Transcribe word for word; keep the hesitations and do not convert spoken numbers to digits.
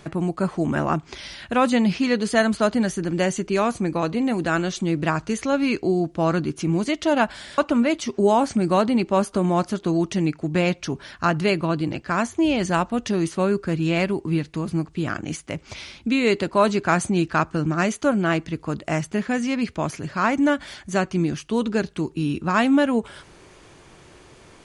Nepomuka Humela. Rođen hiljadu sedamsto sedamdeset osme. godine u današnjoj Bratislavi u porodici muzičara, potom već u osmoj godini postao Mozartov učenik u Beču, a dve godine kasnije započeo i svoju karijeru virtuoznog pijaniste. Bio je takođe kasnije i kapelmajstor, najpre kod Esterhazijevih, posle Haydna, zatim i u Štutgartu i Weimaru.